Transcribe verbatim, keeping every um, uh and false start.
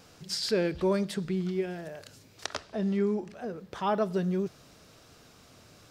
It's uh, going to be uh, a new uh, part of the new